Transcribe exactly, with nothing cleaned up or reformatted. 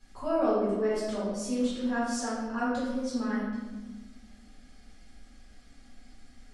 Quarrel with Westall seemed to have sunk out of his mind.